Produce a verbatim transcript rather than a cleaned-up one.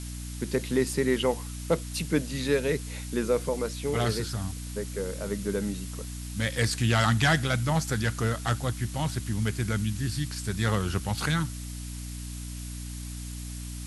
peut-être laisser les gens un petit peu digérer les informations voilà, et c'est ça. Avec, euh, avec de la musique, quoi. Mais est-ce qu'il y a un gag là-dedans, c'est-à-dire que à quoi tu penses et puis vous mettez de la musique, c'est-à-dire euh, je pense rien?